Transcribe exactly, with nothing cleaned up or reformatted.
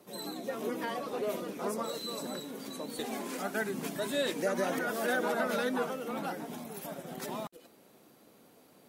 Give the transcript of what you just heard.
दे दे दे